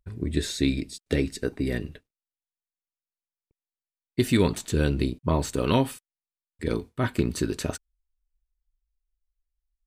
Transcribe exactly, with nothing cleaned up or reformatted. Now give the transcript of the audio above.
we just see its date at the end. If you want to turn the milestone off, go back into the task.